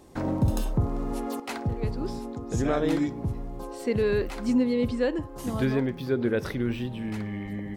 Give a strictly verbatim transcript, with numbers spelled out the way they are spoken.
Salut à tous. Salut Marie. C'est le dix-neuvième épisode. Le deuxième épisode de la trilogie du